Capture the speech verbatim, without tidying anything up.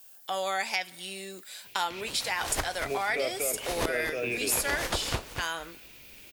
Or have you um, reached out to other artists or research? Um,